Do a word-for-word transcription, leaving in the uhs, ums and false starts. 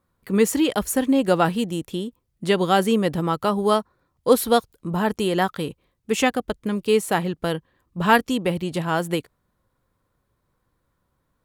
مصری افسر نے گواہی دی تھی جب غازی میں دھماکہ ہوا اس وقت بھارتی علاقے وشاکھاپٹنم کے ساحل پر بھارتی بحری جہاز دیکھا